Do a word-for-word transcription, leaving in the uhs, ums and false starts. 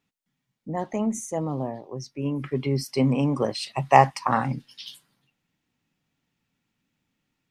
Nothing similar was being produced in English at that time.